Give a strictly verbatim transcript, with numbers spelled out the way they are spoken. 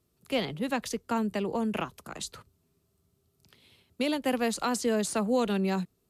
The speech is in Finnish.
kenen hyväksi kantelu on ratkaistu. Mielenterveysasioissa huonon ja